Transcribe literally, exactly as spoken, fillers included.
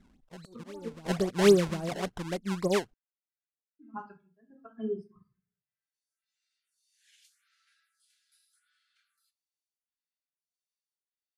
I don't know if I ought to let you go.